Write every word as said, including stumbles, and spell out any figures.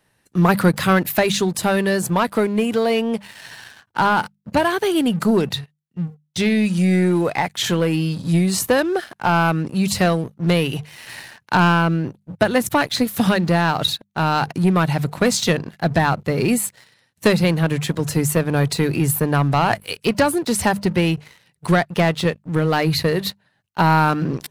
microcurrent facial toners, microneedling. Uh, but are they any good? Do you actually use them? Um, you tell me. Um, but let's actually find out. Uh, you might have a question about these. thirteen hundred, two two two, seven oh two is the number. It doesn't just have to be gadget related. Um,